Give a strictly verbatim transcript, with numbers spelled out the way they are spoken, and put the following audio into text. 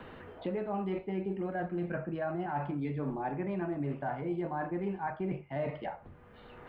चलिए तो हम देखते हैं कि क्लोरोअल्कली प्रक्रिया में आखिर ये जो मार्गरीन हमें मिलता है, ये मार्गरीन आखिर है क्या।